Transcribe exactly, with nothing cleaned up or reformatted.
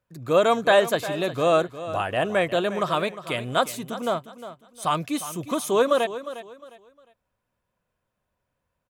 गरम टायल्स आशिल्लें घर भाड्यान मेळटलें म्हूण हांवें केन्नाच चिंतूंक ना. सामकी सूख सोय मरे!